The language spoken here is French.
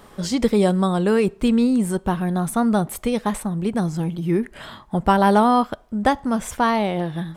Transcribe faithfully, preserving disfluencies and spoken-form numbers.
L'énergie de rayonnement-là est émise par un ensemble d'entités rassemblées dans un lieu. On parle alors d'atmosphère.